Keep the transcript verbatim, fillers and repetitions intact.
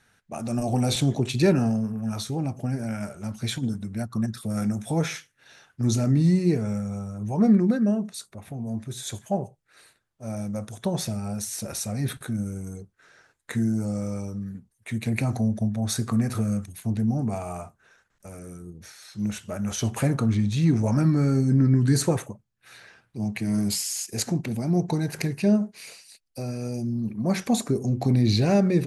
Bah, dans nos relations quotidiennes, on, on a souvent l'impre- euh, l'impression de, de bien connaître euh, nos proches, nos amis, euh, voire même nous-mêmes, hein, parce que parfois on, on peut se surprendre. Euh, bah, pourtant, ça, ça, ça arrive que, que, euh, que quelqu'un qu'on qu'on pensait connaître euh, profondément bah, euh, nous, bah, nous surprenne, comme j'ai dit, voire même euh, nous, nous déçoive, quoi. Donc, euh, est-ce qu'on peut vraiment connaître quelqu'un? Euh, moi, je pense qu'on ne connaît jamais